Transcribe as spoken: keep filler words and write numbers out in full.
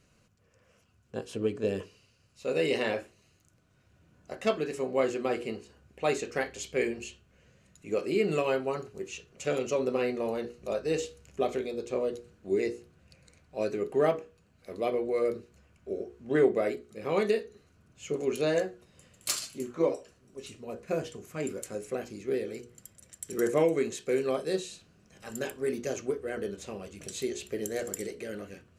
That's the rig there. So there you have a couple of different ways of making place attractor spoons. You've got the inline one, which turns on the main line like this, fluttering in the tide, with either a grub, a rubber worm, or real bait behind it. Swivels there. You've got, which is my personal favourite for the flatties really, the revolving spoon like this, and that really does whip round in the tide. You can see it spinning there if I get it going like a